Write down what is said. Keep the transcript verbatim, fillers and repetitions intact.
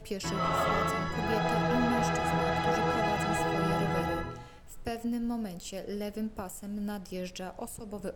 Pieszych wchodzą kobiety i mężczyzna, którzy prowadzą swoje rowery. W pewnym momencie lewym pasem nadjeżdża osobowy